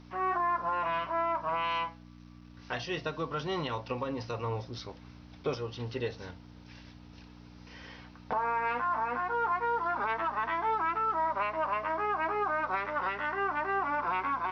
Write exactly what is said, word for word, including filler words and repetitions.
А еще есть такое упражнение, вот тромбонист одного услышал, тоже очень интересное.